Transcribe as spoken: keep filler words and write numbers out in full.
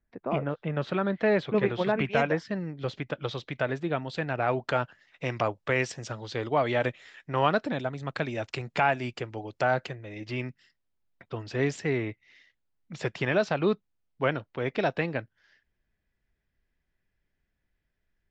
de Y no, todos. y no solamente eso, Lo que mismo los la vivienda. hospitales en los, hospita- los hospitales, digamos, en Arauca, en Vaupés, en San José del Guaviare, no van a tener la misma calidad que en Cali, que en Bogotá, que en Medellín. Entonces, eh, se tiene la salud. Bueno, puede que la tengan,